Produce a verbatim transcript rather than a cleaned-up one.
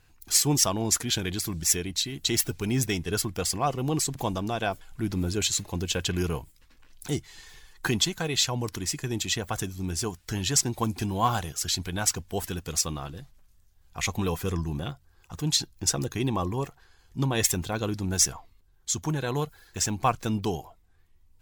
sunt sau nu înscriși în registrul bisericii, cei stăpâniți de interesul personal rămân sub condamnarea lui Dumnezeu și sub conducerea celui rău. Ei, când cei care și-au mărturisit credincioșia față de Dumnezeu tânjesc în continuare să-și împlinească poftele personale, așa cum le oferă lumea, atunci înseamnă că inima lor nu mai este întreaga lui Dumnezeu. Supunerea lor se împarte în două.